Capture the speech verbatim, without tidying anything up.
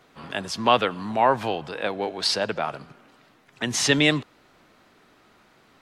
and his mother marveled at what was said about him. And Simeon